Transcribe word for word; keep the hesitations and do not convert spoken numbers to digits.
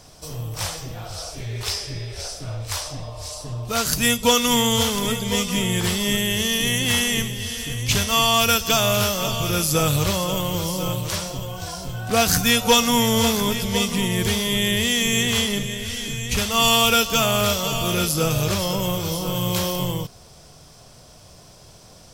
وقتی قنوت میگیریم کنار قبر زهرا، وقتی قنوت میگیریم کنار قبر زهرا،